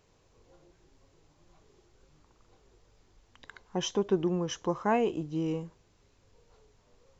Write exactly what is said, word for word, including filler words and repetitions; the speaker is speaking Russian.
а что ты думаешь плохая идея